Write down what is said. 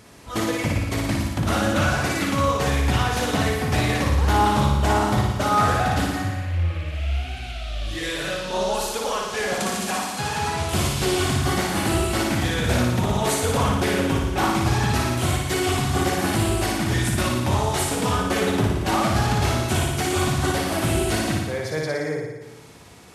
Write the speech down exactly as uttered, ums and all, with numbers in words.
पैसे चाहिए